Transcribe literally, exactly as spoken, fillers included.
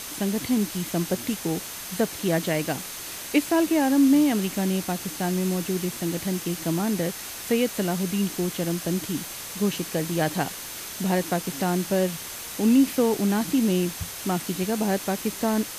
संगठन की संपत्ति को जब्त किया जाएगा। इस साल के आरंभ में अमेरिका ने पाकिस्तान में मौजूद इस संगठन के कमांडर सैयद सलाहुद्दीन को चरमपंथी घोषित कर दिया था। भारत पाकिस्तान पर उन्नीस सौ उनासी में माफ़ कीजिएगा भारत पाकिस्तान